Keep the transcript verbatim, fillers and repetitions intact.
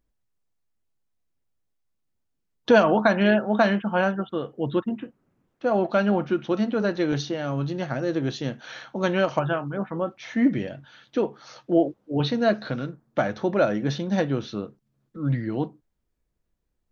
对啊，我感觉我感觉就好像就是我昨天就，对啊，我感觉我就昨天就在这个线，我今天还在这个线，我感觉好像没有什么区别。就我我现在可能摆脱不了一个心态，就是旅游